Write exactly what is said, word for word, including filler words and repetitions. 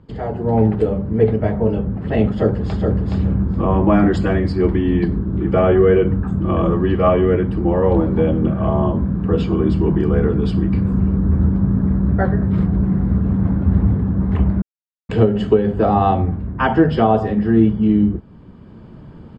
Kyle Jerome uh, making it back on the playing surface. surface. Uh, my understanding is he'll be evaluated, uh, reevaluated tomorrow, and then um, press release will be later this week. Parker? Coach, with um, after Ja's injury, you